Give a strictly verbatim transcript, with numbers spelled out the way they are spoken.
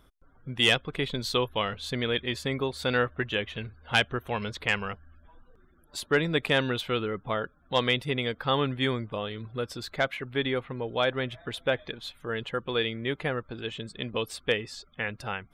The applications so far simulate a single center of projection, high-performance camera. Spreading the cameras further apart, while maintaining a common viewing volume, lets us capture video from a wide range of perspectives for interpolating new camera positions in both space and time.